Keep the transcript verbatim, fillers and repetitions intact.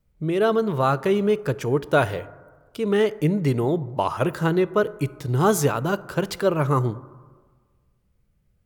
मेरा मन वाकई में कचोटता है कि मैं इन दिनों बाहर खाने पर इतना ज़्यादा खर्च कर रहा हूँ।